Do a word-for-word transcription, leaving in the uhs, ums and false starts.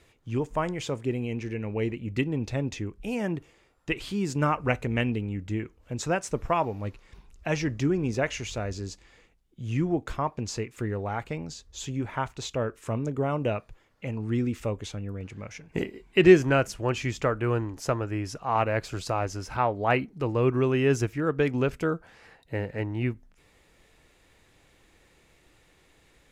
you'll find yourself getting injured in a way that you didn't intend to, and that he's not recommending you do. And so that's the problem. Like, as you're doing these exercises, you will compensate for your lackings. So you have to start from the ground up and really focus on your range of motion. It, it is nuts once you start doing some of these odd exercises, how light the load really is. If you're a big lifter and, and you